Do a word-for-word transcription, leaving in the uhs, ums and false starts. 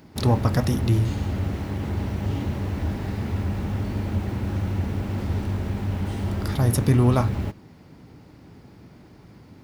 ตัวปกติดีใครจะไปรู้ล่ะ